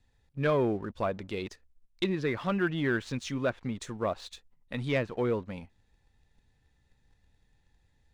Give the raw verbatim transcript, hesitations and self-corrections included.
"No," replied the gate. "It is a hundred years since you left me to rust, and he has oiled me."